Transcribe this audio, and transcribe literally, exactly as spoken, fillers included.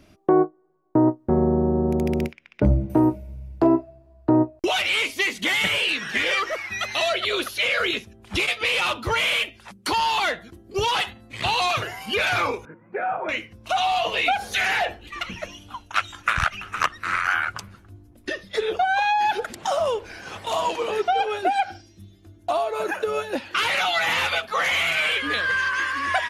What is this game, dude? Are you serious? Give me a green card! What are you doing? Holy shit! oh, oh, don't do it! Oh, don't do it! I don't have a green!